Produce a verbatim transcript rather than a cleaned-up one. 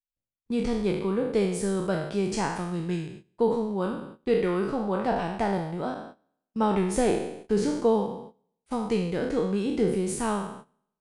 Như thân nhiệt của lúc tên dơ bẩn kia chạm vào người mình, cô không muốn, tuyệt đối không muốn gặp hắn ta lần nữa. Mau đứng dậy, tôi giúp cô. Phong Tình đỡ Thượng Mỹ từ phía sau.